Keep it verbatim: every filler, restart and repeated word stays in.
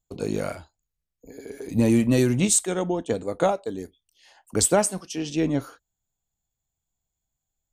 года я на юридической работе, адвокат или в государственных учреждениях.